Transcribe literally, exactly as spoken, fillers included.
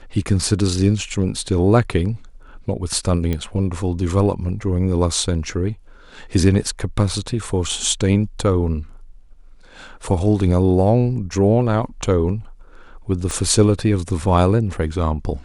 He considers the instrument still lacking, notwithstanding its wonderful development during the last century, is in its capacity for sustained tone, for holding a long, drawn-out tone with the facility of the violin, for example.